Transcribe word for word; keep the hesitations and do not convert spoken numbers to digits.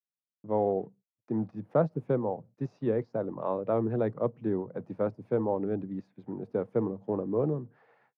Hvor jamen, de første fem år, det siger ikke særlig meget. Der vil man heller ikke opleve, at de første fem år nødvendigvis, hvis man investerer fem hundrede kroner om måneden,